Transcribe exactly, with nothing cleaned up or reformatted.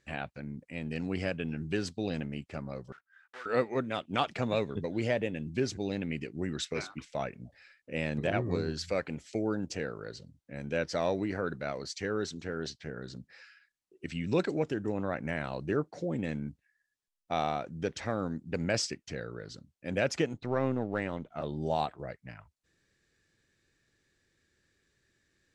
happened. And then we had an invisible enemy come over, or, or not, not come over, but we had an invisible enemy that we were supposed to be fighting. And that was fucking foreign terrorism. And that's all we heard about was terrorism, terrorism, terrorism. If you look at what they're doing right now, they're coining uh, the term domestic terrorism. And that's getting thrown around a lot right now.